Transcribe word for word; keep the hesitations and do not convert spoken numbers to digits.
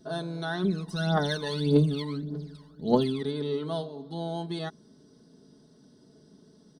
أنعمت عليهم غير المغضوب